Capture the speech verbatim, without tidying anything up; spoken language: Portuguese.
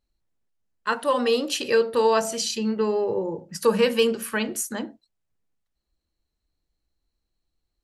Atualmente eu tô assistindo, estou revendo Friends, né?